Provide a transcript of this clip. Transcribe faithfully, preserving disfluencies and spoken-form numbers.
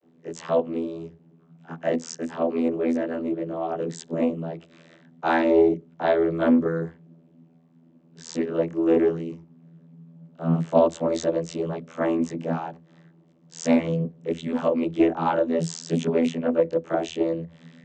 it's helped me. It's, it's helped me in ways I don't even know how to explain. Like, I I remember, like, literally, uh, fall twenty seventeen, like, praying to God, saying, if you help me get out of this situation of, like, depression,